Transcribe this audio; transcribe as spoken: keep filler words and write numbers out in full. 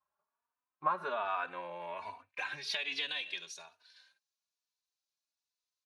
まずは、あの、断捨離じゃないけどさ、